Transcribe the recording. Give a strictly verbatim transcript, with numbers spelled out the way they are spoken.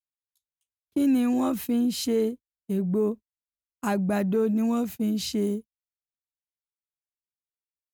Kí ni wọ́n fi ń ṣe ègbò? Àgbàdo ni wọ́n fi ń ṣe é.